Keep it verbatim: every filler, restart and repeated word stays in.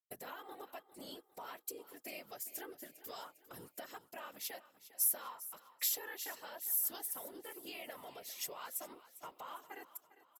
तदा मम पत्नी पार्टी कृते वस्त्रं धृत्वा अन्तः प्राविशत्। सा अक्षरशः स्वसौन्दर्येण मम श्वासम् अपाहरत्।